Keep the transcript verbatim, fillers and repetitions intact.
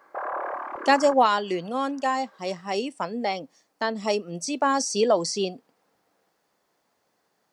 家姐話聯安街係喺粉嶺，但係唔知巴士路線